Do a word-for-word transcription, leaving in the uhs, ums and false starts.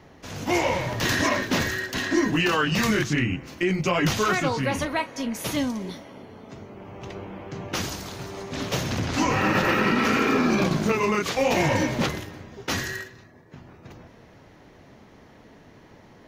We are unity in diversity. Turtle resurrecting soon. Pedal it on.